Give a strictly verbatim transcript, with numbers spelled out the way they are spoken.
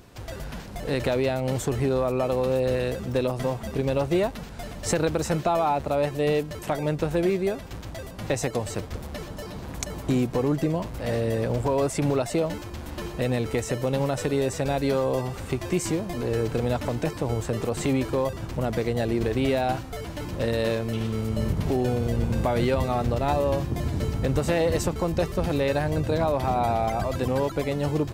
eh, que habían surgido a lo largo de, de los dos primeros días, se representaba a través de fragmentos de vídeo ese concepto. Y por último, eh, un juego de simulación en el que se ponen una serie de escenarios ficticios de determinados contextos, un centro cívico, una pequeña librería, eh, un pabellón abandonado. Entonces esos contextos le eran entregados a de nuevo pequeños grupos